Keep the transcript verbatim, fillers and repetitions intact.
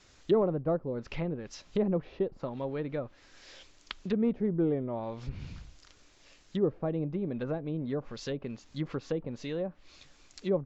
You're one of the Dark Lord's candidates. Yeah, no shit, Soma. Way to go. Dmitry Blyanov. You are fighting a demon. Does that mean you're forsaken? You've forsaken Celia? You have